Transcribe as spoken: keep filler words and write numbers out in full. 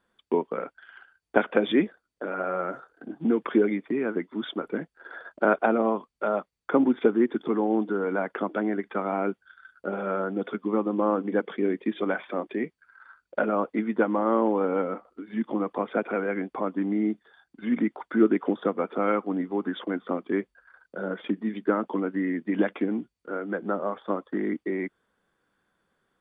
pour euh, partager euh, nos priorités avec vous ce matin. Euh, alors, euh, comme vous le savez, tout au long de la campagne électorale, euh, notre gouvernement a mis la priorité sur la santé. Alors, évidemment, euh, vu qu'on a passé à travers une pandémie, vu les coupures des conservateurs au niveau des soins de santé, euh, c'est évident qu'on a des, des lacunes euh, maintenant en santé et